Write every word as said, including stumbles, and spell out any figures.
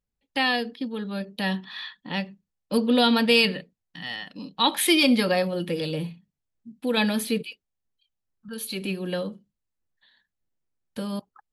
একটা কি বলবো, একটা এক, ওগুলো আমাদের আহ, অক্সিজেন যোগায় বলতে গেলে, পুরানো স্মৃতি, পুরো স্মৃতিগুলো। তো